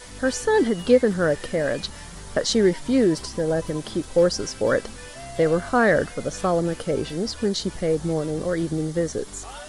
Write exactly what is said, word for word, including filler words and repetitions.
Her son had given her a carriage, but she refused to let him keep horses for it. They were hired for the solemn occasions when she paid morning or evening visits.